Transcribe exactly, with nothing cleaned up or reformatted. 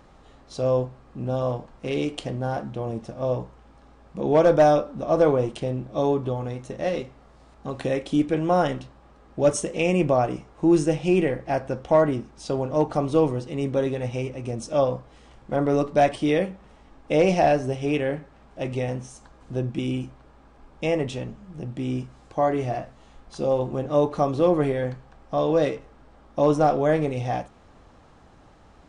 So no, A cannot donate to O. But what about the other way? Can O donate to A? Okay, keep in mind, what's the antibody? Who's the hater at the party? So when O comes over, is anybody going to hate against O? Remember, look back here. A has the hater against the B antigen, the B party hat. So when O comes over here, oh wait, O's not wearing any hat.